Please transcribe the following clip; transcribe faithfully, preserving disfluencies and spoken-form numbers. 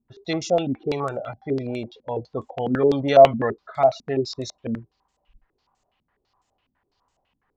The station became an affiliate of the Columbia Broadcasting System.